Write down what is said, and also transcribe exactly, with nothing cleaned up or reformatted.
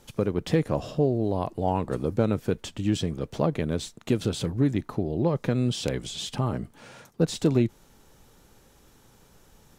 but it would take a whole lot longer. The benefit to using the plugin is it gives us a really cool look and saves us time. Let's delete